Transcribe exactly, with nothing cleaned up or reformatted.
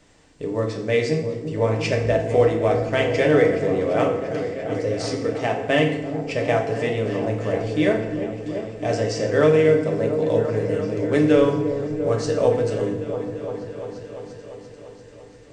It works amazing. If you want to check that forty watt crank generator video out with a SuperCap bank, check out the video in the link right here. As I said earlier, the link will open in a little window. Once it opens, it'll